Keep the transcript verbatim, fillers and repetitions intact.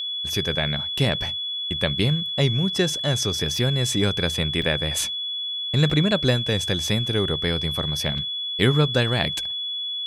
ciudadano, C E P, y también hay muchas asociaciones y otras entidades. En la primera planta está el Centro Europeo de Información, Europe Direct.